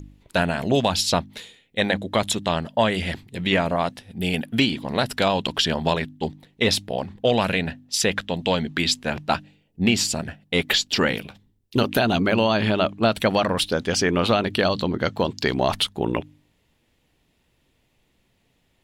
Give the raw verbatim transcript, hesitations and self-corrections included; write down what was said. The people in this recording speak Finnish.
tänään luvassa. Ennen kuin katsotaan aihe ja vieraat, niin viikon lätkäautoksi on valittu Espoon Olarin sekton toimipisteeltä Nissan X-Trail. No tänään meillä on aiheena lätkävarusteet ja siinä olisi ainakin auto, mikä konttiin mahtuisi kunnolla.